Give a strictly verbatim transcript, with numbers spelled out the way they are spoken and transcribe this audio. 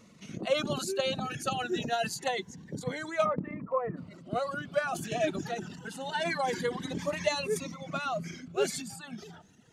able to stand on its own in the United States. So here we are at the equator. Wherever we bounce the egg, okay? There's a little A right there. We're going to put it down and see if it will bounce. Let's just see.